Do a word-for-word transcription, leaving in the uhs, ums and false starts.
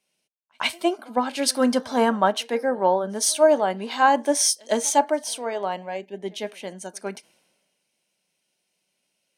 I think Roger's going to play a much bigger role in this storyline. We had this a separate storyline, right, with the Egyptians that's going to